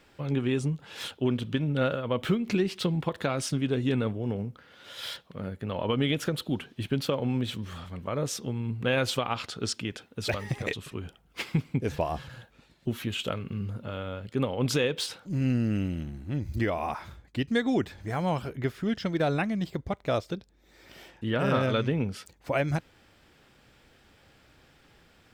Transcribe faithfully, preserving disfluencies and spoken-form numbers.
gewesen und bin äh, aber pünktlich zum Podcasten wieder hier in der Wohnung. Äh, genau, aber mir geht's ganz gut. Ich bin zwar um, ich, wann war das? Um, naja, es war acht, es geht. Es war nicht ganz so früh. Es war aufgestanden, äh, genau. Und selbst? Mm, ja, geht mir gut. Wir haben auch gefühlt schon wieder lange nicht gepodcastet. Ja, ähm, allerdings. Vor allem hat